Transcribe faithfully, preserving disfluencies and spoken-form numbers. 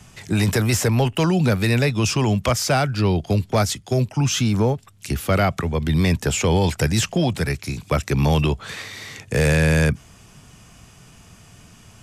L'intervista è molto lunga, ve ne leggo solo un passaggio con quasi conclusivo che farà probabilmente a sua volta discutere, che in qualche modo eh,